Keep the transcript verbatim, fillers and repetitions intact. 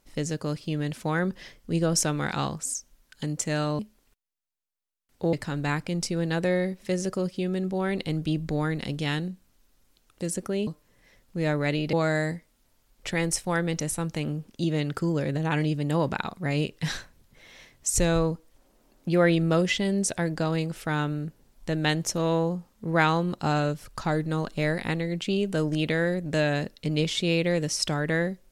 physical human form, we go somewhere else until or come back into another physical human born and be born again physically. We are ready to or transform into something even cooler that I don't even know about, right? So your emotions are going from the mental realm of cardinal air energy, the leader, the initiator, the starter,